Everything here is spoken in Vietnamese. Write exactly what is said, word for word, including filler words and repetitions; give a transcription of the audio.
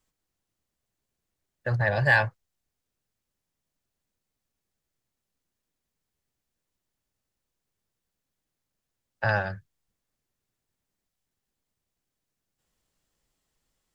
Trong thầy bảo sao? À,